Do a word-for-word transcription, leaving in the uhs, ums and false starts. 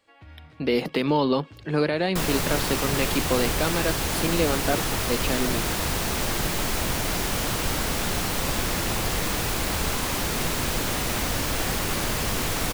De este modo, logrará infiltrarse con un equipo de cámaras sin levantar sospecha alguna.